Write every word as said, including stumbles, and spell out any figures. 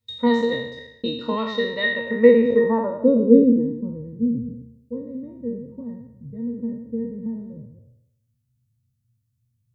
President, he cautioned that the committee should have a good reason for the review. When they made the request, Democrats said they had a